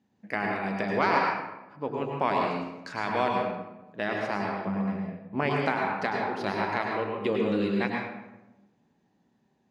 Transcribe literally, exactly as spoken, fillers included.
การอะไรแต่ว่าเขาบอกว่ามันปล่อยคาร์บอนไดออกไซด์ออกมาไม่ต่างจากอุตสาหกรรมรถยนต์เลยนะ